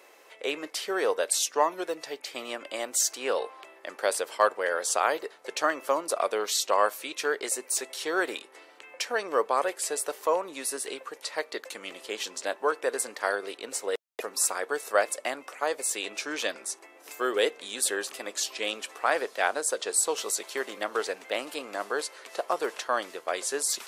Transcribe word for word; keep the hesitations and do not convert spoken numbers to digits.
a material that's stronger than titanium and steel. Impressive hardware aside, the Turing phone's other star feature is its security. Turing Robotics says the phone uses a protected communications network that is entirely insulated from cyber threats and privacy intrusions. Through it, users can exchange private data such as social security numbers and banking numbers to other Turing devices